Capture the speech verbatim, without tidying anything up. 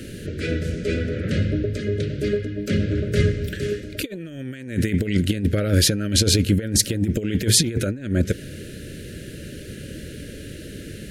Και ενώ μένεται η πολιτική αντιπαράθεση ανάμεσα σε κυβέρνηση και αντιπολίτευση για τα νέα μέτρα